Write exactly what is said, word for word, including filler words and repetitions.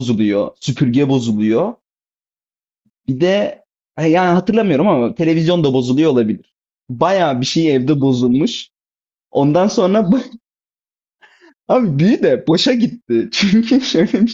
bozuluyor, süpürge bozuluyor. Bir de yani hatırlamıyorum ama televizyon da bozuluyor olabilir. Bayağı bir şey evde bozulmuş. Ondan sonra abi büyü de boşa gitti. Çünkü şöyle bir